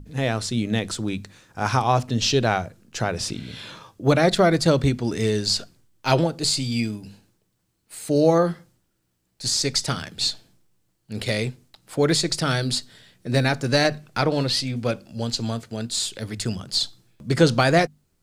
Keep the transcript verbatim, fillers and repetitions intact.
hey, I'll see you next week. Uh, how often should I try to see you? What I try to tell people is I want to see you four to six times, okay? Four to six times. And then after that, I don't want to see you but once a month, once every two months. Because by that